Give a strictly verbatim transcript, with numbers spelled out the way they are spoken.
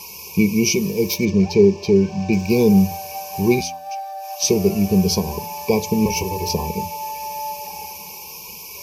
You, you should, excuse me, to, to begin research so that you can decide. That's when you should start deciding.